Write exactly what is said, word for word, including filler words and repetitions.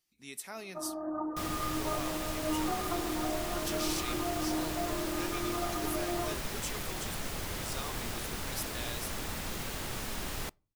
the Italians uh, just shameless. I mean, you look at the fact that Lucio Fulci's movie Zombie was released as